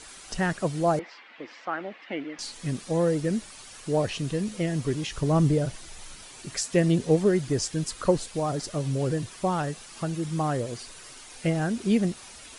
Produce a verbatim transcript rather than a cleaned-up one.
attack of lice was simultaneous in Oregon, Washington, and British Columbia, extending over a distance coastwise of more than five hundred miles, and even